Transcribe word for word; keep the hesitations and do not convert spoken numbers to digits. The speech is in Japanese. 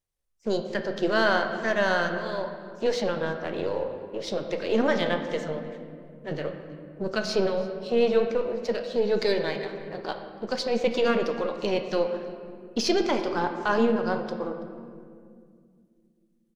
に行った時は、奈良の吉野のあたりを、吉野っていうか山じゃなくて、その、なんだろう、昔の平城京、違う、平城京じゃないな。なんか、昔の遺跡があるところ、えっと、石舞台とか、ああいうのがあるところ。